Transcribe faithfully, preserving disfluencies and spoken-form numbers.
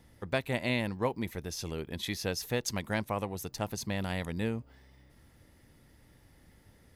Rebecca Ann wrote me for this salute, and she says, Fitz, my grandfather was the toughest man I ever knew.